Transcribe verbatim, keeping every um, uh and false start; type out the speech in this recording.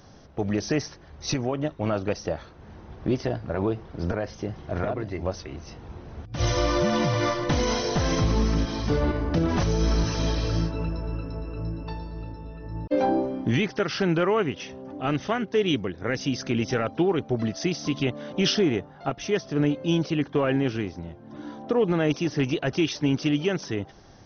публицист, сегодня у нас в гостях. Витя, дорогой, здрасте, рад вас видеть. Виктор Шендерович – анфан терибль российской литературы, публицистики и шире общественной и интеллектуальной жизни. Трудно найти среди отечественной интеллигенции